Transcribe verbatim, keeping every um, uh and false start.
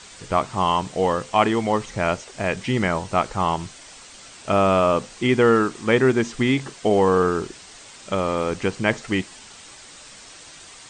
dot com or audiomorphscast at gmail dot com. Uh, either later this week or uh, just next week.